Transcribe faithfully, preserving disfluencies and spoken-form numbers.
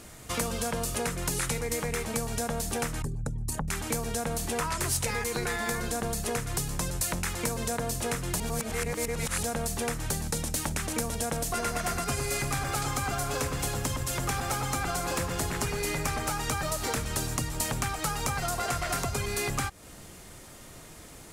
I'm a scat man.